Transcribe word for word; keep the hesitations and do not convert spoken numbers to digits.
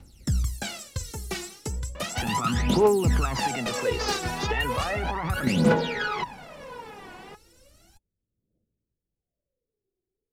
Pull the plastic into place. Stand by for a happening.